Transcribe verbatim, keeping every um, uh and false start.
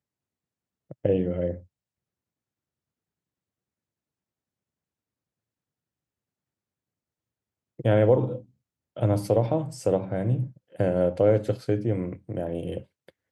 ايوه ايوه. يعني برضه انا الصراحه الصراحه يعني آه، طبيعه شخصيتي م- يعني